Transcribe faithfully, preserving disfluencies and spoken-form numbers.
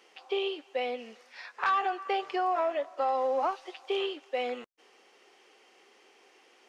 Deep end, I don't think you wanna go off the deep end.